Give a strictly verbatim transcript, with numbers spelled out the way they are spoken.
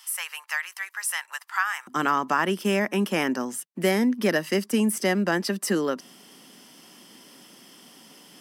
saving thirty-three percent with Prime on all body care and candles. Then get a fifteen-stem bunch of tulips.